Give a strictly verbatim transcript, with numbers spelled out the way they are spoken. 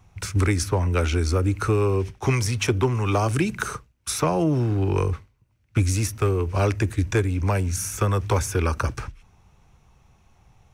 vrei să o angajezi? Adică, cum zice domnul Lavric, sau există alte criterii mai sănătoase la cap?